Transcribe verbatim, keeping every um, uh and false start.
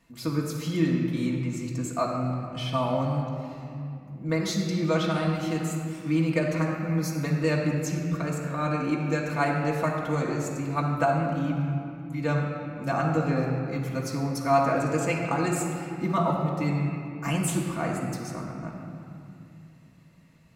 So wird es vielen gehen, die sich das anschauen. Menschen, die wahrscheinlich jetzt weniger tanken müssen, wenn der Benzinpreis gerade eben der treibende Faktor ist, die haben dann eben wieder eine andere Inflationsrate. Also das hängt alles immer auch mit den Einzelpreisen zusammen.